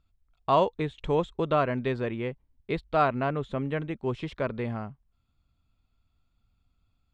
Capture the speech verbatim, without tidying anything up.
ਆਓ ਇਸ ਠੋਸ ਉਦਾਹਰਣ ਦੇ ਜ਼ਰੀਏ ਇਸ ਧਾਰਨਾ ਨੂੰ ਸਮਝਣ ਦੀ ਕੋਸ਼ਿਸ਼ ਕਰਦੇ ਹਾਂ।